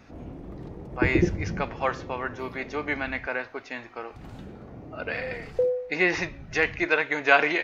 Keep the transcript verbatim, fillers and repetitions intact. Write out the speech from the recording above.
भाई इस, इसका हॉर्स पावर जो भी जो भी मैंने करा इसको चेंज करो। अरे ये जेट की तरह क्यों जा रही है?